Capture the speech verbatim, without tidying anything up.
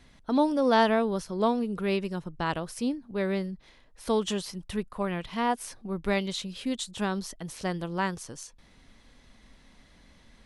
Among the latter was a long engraving of a battle scene, wherein soldiers in three-cornered hats were brandishing huge drums and slender lances.